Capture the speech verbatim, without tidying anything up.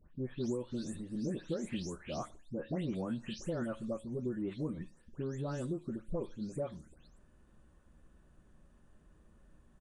Mister Wilson and his administration were shocked that anyone should care enough about the liberty of women to resign a lucrative post in the government.